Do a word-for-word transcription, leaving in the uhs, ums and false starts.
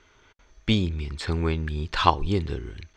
避免成为你讨厌的人。